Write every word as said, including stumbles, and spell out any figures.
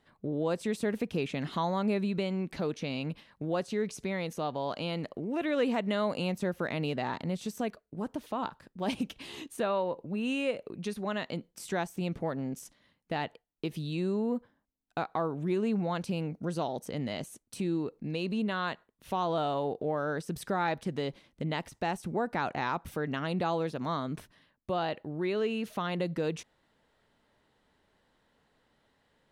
What's your certification? How long have you been coaching? What's your experience level? And literally had no answer for any of that. And it's just like, what the fuck? Like, so we just want to stress the importance that if you are really wanting results in this, to maybe not follow or subscribe to the, the next best workout app for nine dollars a month, but really find a good